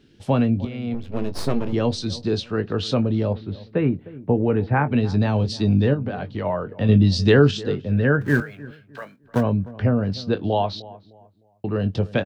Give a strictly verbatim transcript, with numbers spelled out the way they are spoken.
fun and games when it's somebody else's district or somebody else's state. But what has happened is now it's in their backyard and it is their state, and they're hearing from from parents that lost children to fentanyl